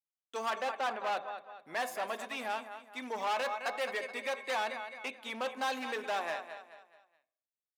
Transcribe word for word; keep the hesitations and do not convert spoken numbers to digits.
ਤੁਹਾਡਾ ਧੰਨਵਾਦ। ਮੈਂ ਸਮਝਦੀ ਹਾਂ ਕਿ ਮੁਹਾਰਤ ਅਤੇ ਵਿਅਕਤੀਗਤ ਧਿਆਨ ਇੱਕ ਕੀਮਤ ਨਾਲ ਹੀ ਮਿਲਦਾ ਹੈ।